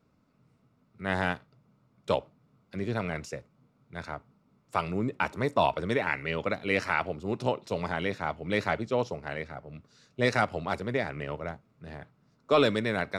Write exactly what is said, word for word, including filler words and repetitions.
นะฮะจบอันนี้คือทำงานเสร็จนะครับฝั่งนู้นอาจจะไม่ตอบอาจจะไม่ได้อ่านเมลก็ได้เลขาผมสมมติส่งมาหาเลขาผมเลขาพี่โจ้ส่งหาเลขาผมเลขาผมอาจจะไม่ได้อ่านเมลก็ได้นะฮะก็เลยไม่ได้นัดกัน